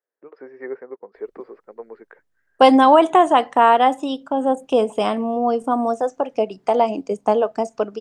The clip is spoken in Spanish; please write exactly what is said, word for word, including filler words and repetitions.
No sé si sigue haciendo conciertos o sacando música. Pues no he vuelto a sacar así cosas que sean muy famosas porque ahorita la gente está loca es por